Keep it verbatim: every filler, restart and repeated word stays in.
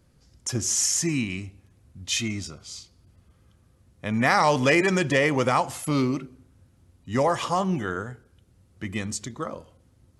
to see Jesus. And now, late in the day, without food, your hunger begins to grow.